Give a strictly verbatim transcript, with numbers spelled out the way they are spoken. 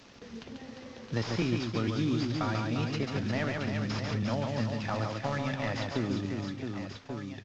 The seeds were used by Native Americans in northern California as food.